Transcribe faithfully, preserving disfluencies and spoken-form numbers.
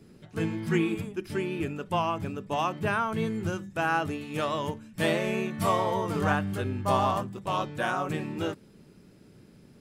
Sapling tree, the tree in the bog, and the bog down in the valley, oh. Hey ho, the rattling bog, the bog down in the